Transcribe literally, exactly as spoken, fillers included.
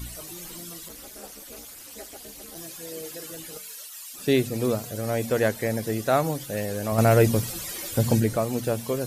también teniendo en cuenta la situación, ya está pensando en ese derbi ante los... Sí, sin duda, era una victoria que necesitábamos, eh, de no ganar hoy pues nos complicamos muchas cosas.